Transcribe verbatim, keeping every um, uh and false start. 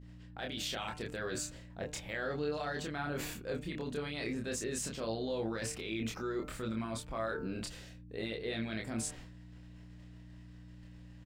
I'd be shocked if there was a terribly large amount of, of people doing it. This is such a low-risk age group for the most part, and, and when it comes...